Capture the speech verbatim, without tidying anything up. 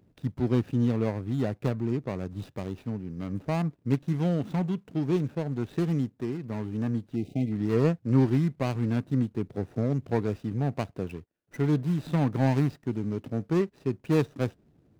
qui pourraient finir leur vie accablés par la disparition d'une même femme, mais qui vont sans doute trouver une forme de sérénité dans une amitié singulière, nourrie par une intimité profonde, progressivement partagée. Je le dis sans grand risque de me tromper, cette pièce reste